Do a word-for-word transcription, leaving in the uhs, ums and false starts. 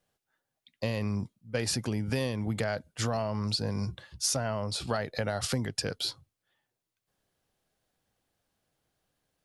And basically then we got drums and sounds right at our fingertips.